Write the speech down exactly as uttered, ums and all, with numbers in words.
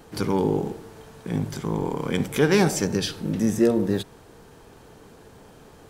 Entrou, entrou em decadência, desde, diz ele, desde